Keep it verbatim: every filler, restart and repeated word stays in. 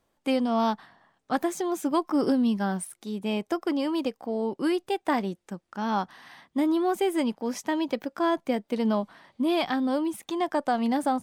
っていうのは、私もすごく海が好きで、特に海でこう浮いてたりとか、何もせずにこう下見てプカーってやってるのね、あの海好きな方は皆さん